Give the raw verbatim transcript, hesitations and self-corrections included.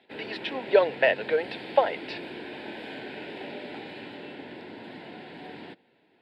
These two young men are going to fight.